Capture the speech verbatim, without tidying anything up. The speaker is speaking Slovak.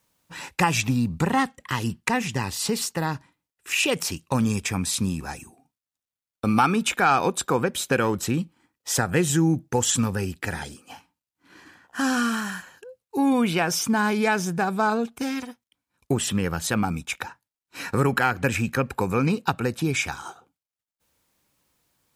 Každý brat aj každá sestra, všetci o niečom snívajú. Mamička a ocko Websterovci sa vezú po snovej krajine. Á, úžasná jazda, Walter, usmieva sa mamička. V rukách drží klpko vlny a pletie šál.